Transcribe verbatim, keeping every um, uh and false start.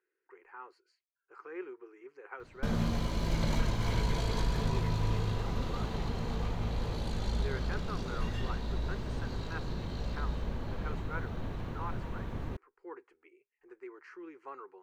great houses. The Chlelu believed that House Red their attempt on Laro's life was meant to send a message to the council that House Rhetoric was not as mighty as they purported to be, and that they were truly vulnerable